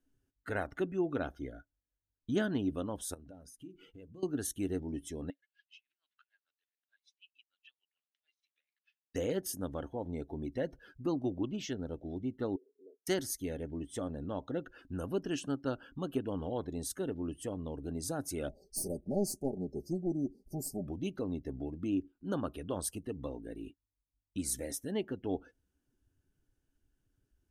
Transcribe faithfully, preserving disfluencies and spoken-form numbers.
Кратка биография. Яне Иванов Сандански е български революционер, деец на Върховния комитет, дългогодишен ръководител на Церския революционен окръг на вътрешната Македоно-Одринска революционна организация, сред най-спорните фигури в освободителните борби на македонските българи. Известен е като